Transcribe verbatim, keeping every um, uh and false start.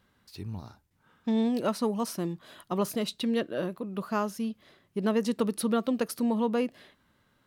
s tímhle. Hmm, já souhlasím. A vlastně ještě mě jako dochází jedna věc, že to by, co by na tom textu mohlo být,